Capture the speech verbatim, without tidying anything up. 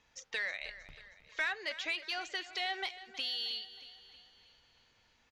through it. From the tracheal system, the